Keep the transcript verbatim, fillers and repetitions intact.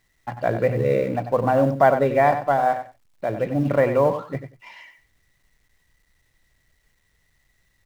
tal vez de, en la forma de un par de gafas, tal vez un reloj.